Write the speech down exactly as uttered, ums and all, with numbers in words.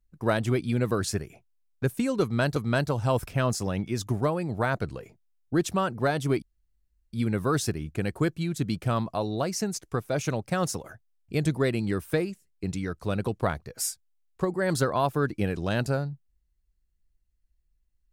Graduate University. The field of mental health counseling is growing rapidly. Richmont Graduate University can equip you to become a licensed professional counselor, integrating your faith into your clinical practice. Programs are offered in Atlanta,